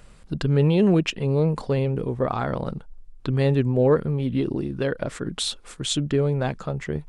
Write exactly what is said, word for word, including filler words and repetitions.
The dominion which England claimed over Ireland demanded more immediately their efforts for subduing that country.